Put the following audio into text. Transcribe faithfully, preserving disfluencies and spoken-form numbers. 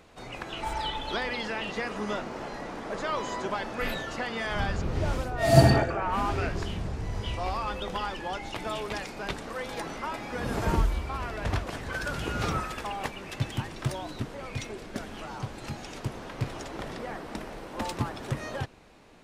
Ladies and gentlemen, a toast to my brief tenure as Governor of the Bahamas. For under my watch, no less than three hundred of our pirates and for filthy crowd. Yes, for my success.